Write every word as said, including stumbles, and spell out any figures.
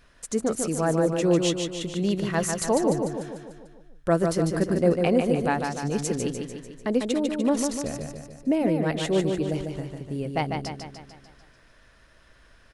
did not see why Lord George should leave the house at all. Brotherton couldn't know anything about it in Italy, and if George must go, Mary might surely be left there for the event.